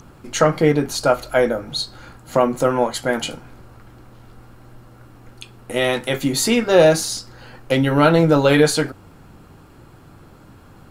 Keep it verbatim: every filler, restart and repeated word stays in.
truncated stuffed items from thermal expansion. And if you see this and you're running the latest